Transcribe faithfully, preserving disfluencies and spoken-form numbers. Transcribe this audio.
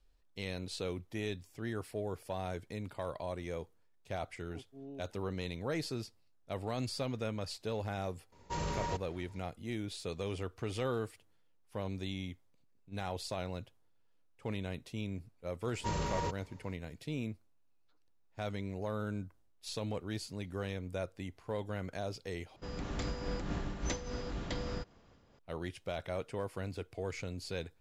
and so did three or four or five in-car audio captures mm-hmm. at the remaining races. I've run some of them. I still have a couple that we have not used, so those are preserved from the now silent twenty nineteen uh, version of the car that ran through twenty nineteen, having learned somewhat recently, Graham, that the program as a I reached back out to our friends at Porsche and said,